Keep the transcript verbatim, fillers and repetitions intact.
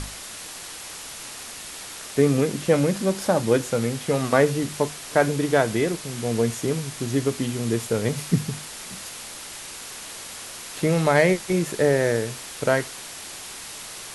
Tem muito, tinha muitos outros sabores também. Tinha um mais de focado em brigadeiro, com bombom em cima. Inclusive eu pedi um desse também. Tinha um mais é, pra